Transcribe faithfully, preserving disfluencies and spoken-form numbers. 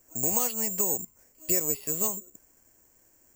Бумажный дом. Первый сезон.